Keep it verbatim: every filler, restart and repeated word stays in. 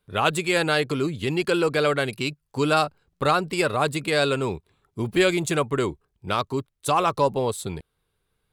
రాజకీయ నాయకులు ఎన్నికల్లో గెలవడానికి కుల, ప్రాంతీయ రాజకీయాలను ఉపయోగించినప్పుడు నాకు చాలా కోపం వస్తుంది.